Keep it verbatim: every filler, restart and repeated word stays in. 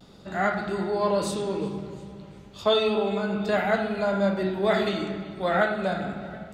عبده ورسوله خير من تعلم بالوحي وعلم